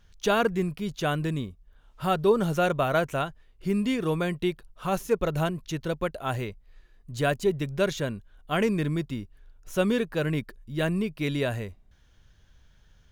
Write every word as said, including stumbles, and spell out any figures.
चार दिन की चांदनी हा दोन हजार बाराचा हिंदी रोमँटिक हास्यप्रधान चित्रपट आहे, ज्याचे दिग्दर्शन आणि निर्मिती समीर कर्णिक यांनी केली आहे.